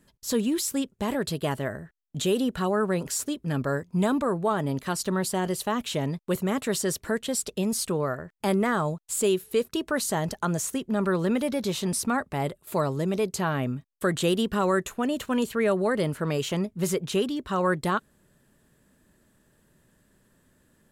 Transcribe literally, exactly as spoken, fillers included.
so you sleep better together. J D Power ranks Sleep Number number one in customer satisfaction with mattresses purchased in-store. And now, save fifty percent on the Sleep Number Limited Edition Smart Bed for a limited time. For J D Power twenty twenty-three award information, visit j d power dot com.